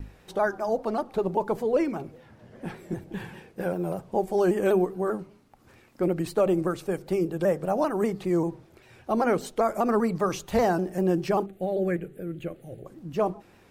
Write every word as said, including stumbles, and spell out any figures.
Starting to open up to the book of Philemon. and uh, hopefully uh, we're, we're going to be studying verse fifteen today. But I want to read to you, I'm going to start, I'm going to read verse ten and then jump all the way to, uh, jump all the way, jump